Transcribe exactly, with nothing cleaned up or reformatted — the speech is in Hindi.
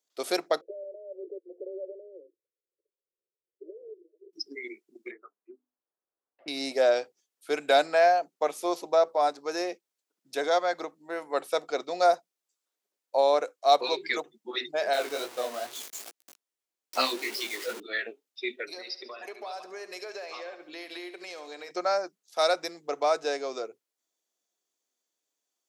तो फिर पक्का ठीक है, फिर डन है। परसों सुबह पांच बजे जगह मैं ग्रुप में व्हाट्सएप कर दूंगा और आपको ग्रुप में ऐड कर देता हूँ मैं। ओके ठीक है सर, तो ऐड ठीक कर दें। इसके बाद पांच बजे निकल जाएंगे यार, लेट लेट नहीं होंगे, नहीं तो ना सारा दिन बर्बाद जाएगा उधर।